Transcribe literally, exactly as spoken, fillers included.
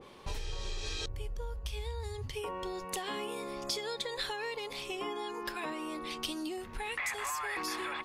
People killing, people dying, children hurting, hear them crying. Can you practice what you